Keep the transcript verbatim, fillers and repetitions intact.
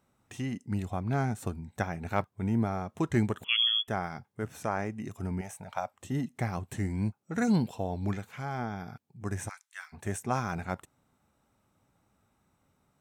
ที่มีความน่าสนใจนะครับวันนี้มาพูดถึงบทความจากเว็บไซต์ The Economist นะครับที่กล่าวถึงเรื่องของมูลค่าบริษัทอย่าง Tesla นะครับ